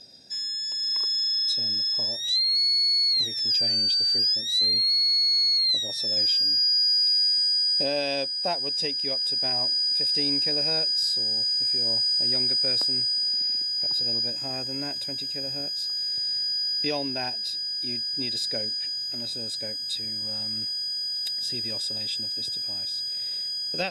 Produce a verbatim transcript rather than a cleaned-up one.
turn the pot, we can change the frequency of oscillation. Uh, that would take you up to about fifteen kilohertz, or if you're a younger person, perhaps a little bit higher than that, twenty kilohertz. Beyond that, you'd need a scope, an oscilloscope, to um, see the oscillation of this device. But